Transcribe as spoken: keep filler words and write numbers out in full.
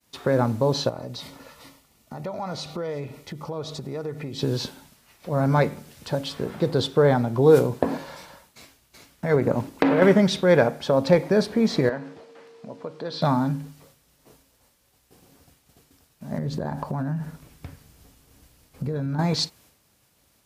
Spray it on both sides. I don't want to spray too close to the other pieces, or I might touch the, get the spray on the glue. There we go. So everything's sprayed up. So I'll take this piece here, we'll put this on. There's that corner. Get a nice